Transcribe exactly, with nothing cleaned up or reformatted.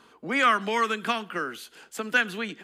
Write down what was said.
We are more than conquerors. Sometimes we,